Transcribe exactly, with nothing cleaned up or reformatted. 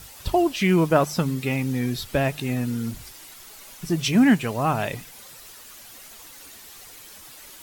told you about some game news back in, was it June or July?